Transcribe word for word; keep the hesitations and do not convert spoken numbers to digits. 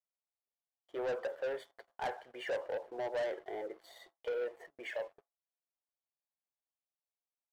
He was the first Archbishop of Mobile and its eighth bishop.